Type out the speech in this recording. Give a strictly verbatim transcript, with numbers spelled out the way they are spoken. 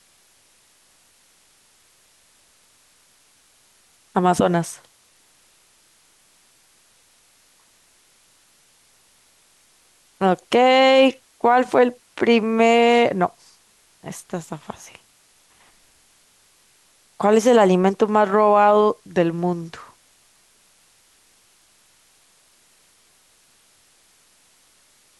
Amazonas. Ok, ¿cuál fue el primer? No, esta está fácil. ¿Cuál es el alimento más robado del mundo?